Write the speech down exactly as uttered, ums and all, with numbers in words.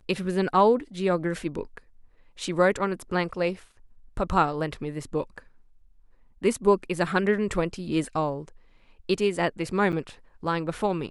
It was an old geography book. She wrote on its blank leaf, "Papa lent me this book." This book is one hundred twenty years old. It is at this moment lying before me